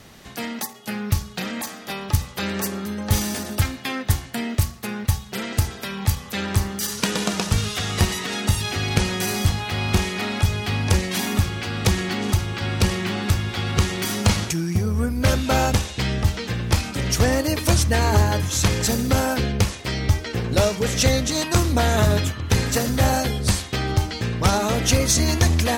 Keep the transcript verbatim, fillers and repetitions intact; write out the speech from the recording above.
Night of September, love was changing our minds, and us while chasing the clouds.